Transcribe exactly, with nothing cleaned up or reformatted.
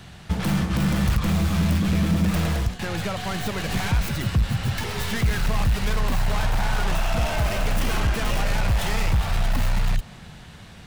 Now he's got to find somebody to pass to. Streaking across the middle of the flat pattern is ball, and he gets knocked down by Adam Jay.